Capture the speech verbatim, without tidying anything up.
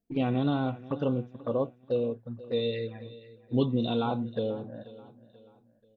يعني أنا في فترة من الفترات آه، كنت آه، يعني مدمن ألعاب